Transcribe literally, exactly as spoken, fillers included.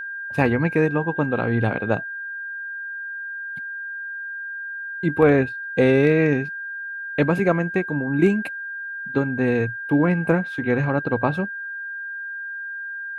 O sea, yo me quedé loco cuando la vi, la verdad. Y pues es, es básicamente como un link donde tú entras, si quieres ahora te lo paso,